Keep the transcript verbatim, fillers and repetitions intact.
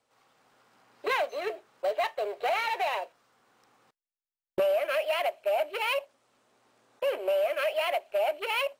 No, dude. Wake up and get out of bed. Man, aren't you out of bed yet? Dude, man, aren't you out of bed yet?